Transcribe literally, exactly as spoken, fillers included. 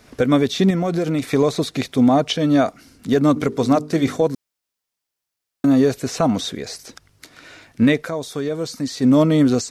Prema većini modernih filozofskih tumačenja, jedna od prepoznatljivih odlika jeste samosvijest. Ne kao svojevrsni sinonim za